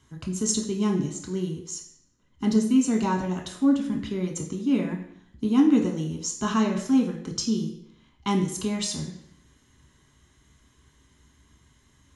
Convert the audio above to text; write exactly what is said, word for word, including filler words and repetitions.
consist of the youngest leaves, and as these are gathered at four different periods of the year, the younger the leaves, the higher flavored the tea, and the scarcer